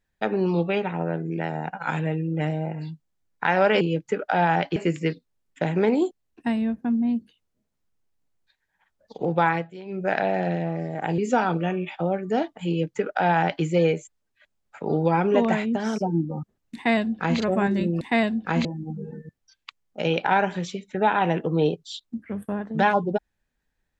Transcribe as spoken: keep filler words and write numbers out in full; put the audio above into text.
من الموبايل على ال على ال على ورقة هي بتبقى قية الزبدة. فاهماني؟ ايوه فهمك. وبعدين بقى أليزا عاملة لي الحوار ده، هي بتبقى إزاز وعاملة تحتها كويس. لمبة حلو، برافو عليك، عشان حلو. عشان إيه، أعرف أشف بقى على القماش. برافو عليك. بعد